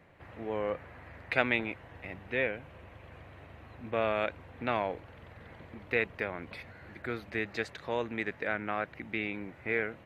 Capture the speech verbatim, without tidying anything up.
were coming in there, but now they don't, because they just called me that they are not being here.